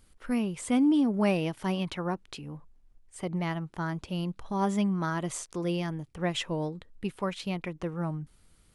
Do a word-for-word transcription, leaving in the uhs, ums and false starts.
"Pray send me away if I interrupt you," said Madame Fontaine, pausing modestly on the threshold before she entered the room.